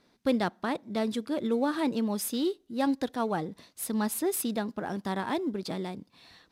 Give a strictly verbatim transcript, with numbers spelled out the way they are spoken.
pendapat dan juga luahan emosi yang terkawal semasa sidang perantaraan berjalan.